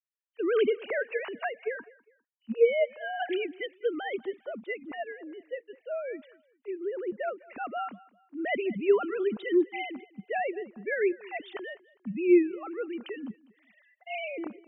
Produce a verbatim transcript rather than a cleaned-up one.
The really good character insight here. Yeah, he's just the major subject matter in this episode. It really does cover Maddie's view on religion and David's very passionate view on religion. And